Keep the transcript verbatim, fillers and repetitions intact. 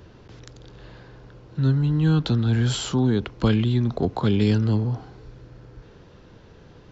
на меня то нарисует полинку коленову